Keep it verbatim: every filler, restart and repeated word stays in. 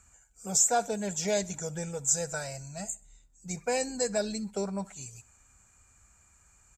Lo stato energetico dello Z N dipende dall'intorno chimico.